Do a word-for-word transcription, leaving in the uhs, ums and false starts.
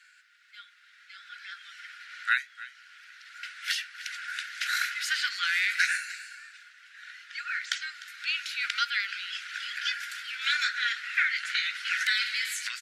Ready? Ready? You're such a liar. You are so mean to your mother and me. You give your mama a heart attack. I missed